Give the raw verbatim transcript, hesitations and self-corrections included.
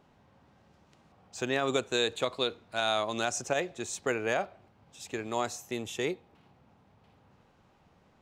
So now we've got the chocolate uh, on the acetate, just spread it out. Just get a nice thin sheet.